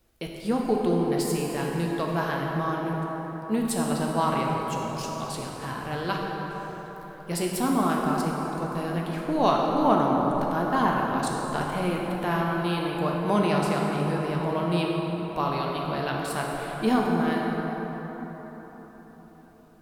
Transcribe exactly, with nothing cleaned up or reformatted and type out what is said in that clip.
että joku tunne siitä, että nyt on vähän, että mä oon nyt, nyt sellaisen varjakutsumuusasian äärellä. Ja sitten samaan aikaan sit kokee jotenkin huono, huonomuutta tai vääränlaisuutta, että hei, että tää on niin, niin kuin, että moni asia on niin hyvin ja mulla on niin paljon niin kuin elämässä. Ihan kun mä en